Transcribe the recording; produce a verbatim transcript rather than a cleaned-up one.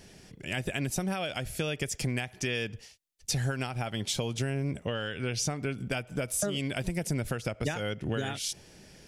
I th- and somehow I feel like it's connected to her not having children, or there's some there, that that scene. I think that's in the first episode yeah, where yeah. She,